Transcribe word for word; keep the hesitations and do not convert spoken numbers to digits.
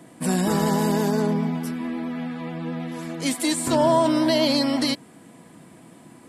Während ist die Sonne in die